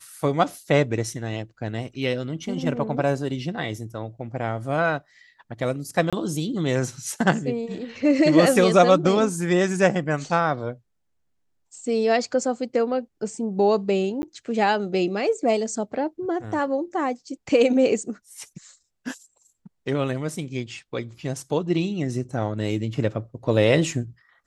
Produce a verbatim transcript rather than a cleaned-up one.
foi uma febre, assim, na época, né? E aí eu não tinha dinheiro pra Uhum. comprar as originais, então eu comprava aquela dos camelozinho mesmo, sabe? Sim, Que a você minha usava também. duas vezes e arrebentava. Sim, eu acho que eu só fui ter uma, assim, boa bem, tipo, já bem mais velha, só pra Ah. matar a vontade de ter mesmo. Eu lembro, assim, que tipo, a gente tinha as podrinhas e tal, né? E a gente levava pro colégio.